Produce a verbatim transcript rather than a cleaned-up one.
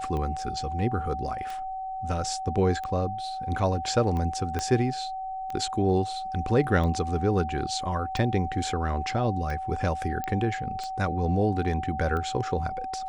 influences of neighborhood life. Thus, the boys' clubs and college settlements of the cities, the schools and playgrounds of the villages are tending to surround child life with healthier conditions that will mold it into better social habits.